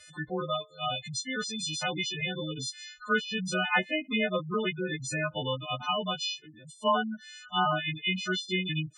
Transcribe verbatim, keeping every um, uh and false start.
report about uh, conspiracies, just how we should handle it as Christians. Uh, I think we have a really good example of, of how much fun uh, and interesting and